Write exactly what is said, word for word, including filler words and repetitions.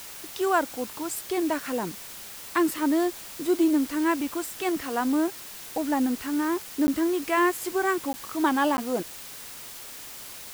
QR. क'डखौ scan दाखालाम। आं सानो जुदि नोंथाङा बेखौ स्केन खालामो, अब्ला नोंथाङा नोंथांनि गासिबो रांखौ खोमाना लागोन।